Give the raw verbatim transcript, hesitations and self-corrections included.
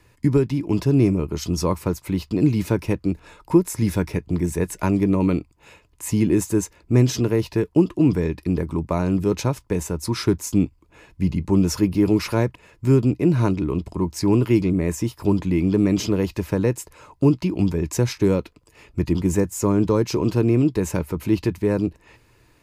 über die unternehmerischen Sorgfaltspflichten in Lieferketten, kurz Lieferkettengesetz, angenommen. Ziel ist es, Menschenrechte und Umwelt in der globalen Wirtschaft besser zu schützen. Wie die Bundesregierung schreibt, würden in Handel und Produktion regelmäßig grundlegende Menschenrechte verletzt und die Umwelt zerstört. Mit dem Gesetz sollen deutsche Unternehmen deshalb verpflichtet werden,